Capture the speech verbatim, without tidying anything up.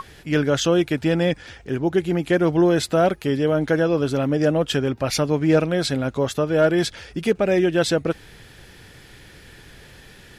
y el gasoil que tiene el buque quimiquero Blue Star, que lleva encallado desde la medianoche del pasado viernes en la costa de Ares y que para ello ya se ha pre-